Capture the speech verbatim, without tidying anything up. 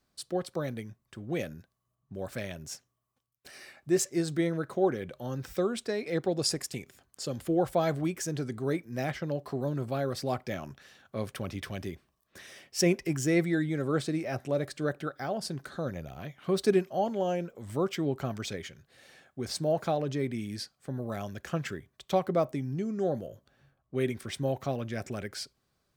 sports branding to win more fans. This is being recorded on Thursday, April the sixteenth, some four or five weeks into the great national coronavirus lockdown of twenty twenty. Saint Xavier University Athletics Director Allison Kern and I hosted an online virtual conversation with small college A Ds from around the country to talk about the new normal waiting for small college athletics